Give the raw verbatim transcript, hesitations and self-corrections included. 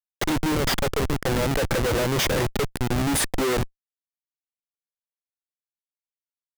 Film è stato accompagnato dalla scelta di Louis Piel.